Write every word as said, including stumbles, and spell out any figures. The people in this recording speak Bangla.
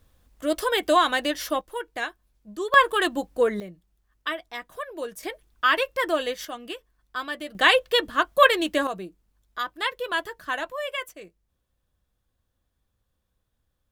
প্রথমে তো আমাদের সফরটা দুবার করে বুক করলেন, আর এখন বলছেন আরেকটা দলের সঙ্গে আমাদের গাইডকে ভাগ করে নিতে হবে। আপনার কি মাথা খারাপ হয়ে গেছে?